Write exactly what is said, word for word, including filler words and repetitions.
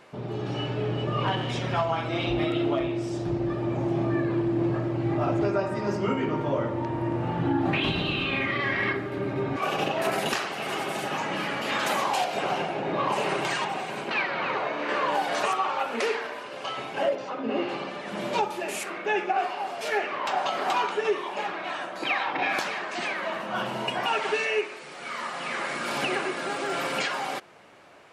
How did you know my name anyways? That's because I've seen this movie before. Hey, I'm here. Okay, they got it. Oxy! Oxy!